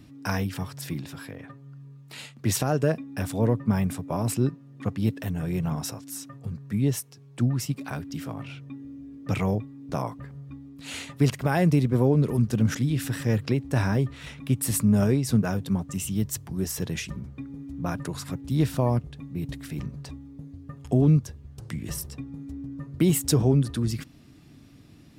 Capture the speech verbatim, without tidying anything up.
einfach zu viel Verkehr. Birsfelden, eine Vorortgemeinde von Basel, probiert einen neuen Ansatz und büßt tausend Autofahrer pro Tag. Weil die Gemeinde ihre Bewohner unter dem Schleichverkehr gelitten haben, gibt es ein neues und automatisiertes Bussenregime. Wer durchs Quartier fährt, wird gefilmt. Und büßt. Bis zu hunderttausend